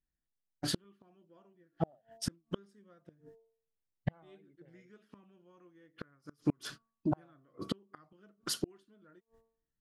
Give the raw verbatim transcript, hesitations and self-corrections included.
Natural form of war हो गया। हाँ। सिंपल सी बात है। हाँ, एक लीगल फॉर्म ऑफ वॉर हो गया एक तरह से स्पोर्ट्स, है ना। तो आप अगर स्पोर्ट्स में लड़े